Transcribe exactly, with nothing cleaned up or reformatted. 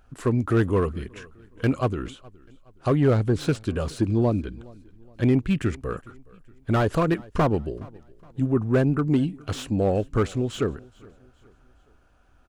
from Grigorovich and others, how you have assisted us in London and in Petersburg, and I thought it probable you would render me a small personal service.